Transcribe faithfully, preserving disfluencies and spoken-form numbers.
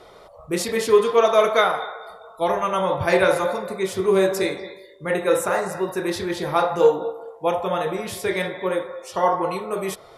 বেশি বেশি ওযু করা দরকার। করোনা নামক ভাইরাস যখন থেকে শুরু হয়েছে মেডিকেল সায়েন্স বলছে বেশি বেশি হাত ধোও। বর্তমানে বিশ সেকেন্ড করে সর্বনিম্ন বিশ